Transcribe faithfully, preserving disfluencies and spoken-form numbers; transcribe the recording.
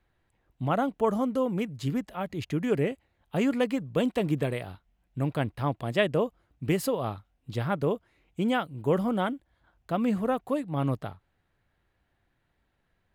ᱢᱟᱨᱟᱝ ᱯᱚᱲᱦᱚᱱ ᱫᱚ ᱢᱤᱫ ᱡᱤᱣᱮᱫ ᱟᱨᱴ ᱥᱴᱩᱰᱤᱭᱳ ᱨᱮ ᱟᱹᱭᱩᱨ ᱞᱟᱹᱜᱤᱫ ᱵᱟᱹᱧ ᱛᱟᱸᱜᱤ ᱫᱟᱲᱮᱭᱟᱜᱼᱟ ᱾ ᱱᱚᱝᱠᱟᱱ ᱴᱷᱟᱶ ᱯᱟᱸᱡᱟᱭ ᱫᱚ ᱵᱮᱥᱚᱜᱼᱟ ᱡᱟᱦᱟᱸ ᱫᱚ ᱤᱧᱟᱹᱜ ᱜᱚᱲᱦᱚᱱᱟᱱ ᱠᱟᱹᱢᱤᱦᱚᱨᱟ ᱠᱚᱭ ᱢᱟᱱᱚᱛᱼᱟ ᱾